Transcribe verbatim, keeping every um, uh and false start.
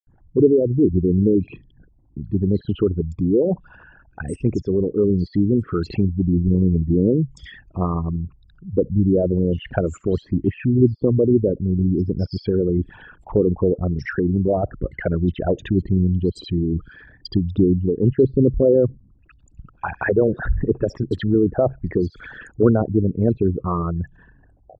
what do they have to do? Do they make do they make some sort of a deal? I think it's a little early in the season for teams to be wheeling and dealing. Um, but do the Avalanche kind of force the issue with somebody that maybe isn't necessarily quote unquote on the trading block, but kind of reach out to a team just to to gauge their interest in a player? I, I don't. It, that's it's really tough because we're not given answers on